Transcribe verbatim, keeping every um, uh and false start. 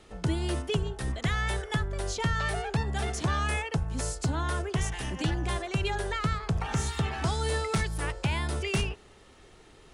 Baby, but I'm not the child. I'm tired of your stories. I think I believe your lies. All your words are empty.